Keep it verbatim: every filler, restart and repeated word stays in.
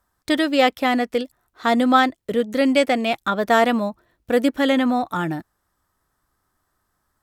മറ്റൊരു വ്യാഖ്യാനത്തിൽ ഹനുമാൻ രുദ്രന്റെ തന്നെ അവതാരമോ പ്രതിഫലനമോ ആണ്.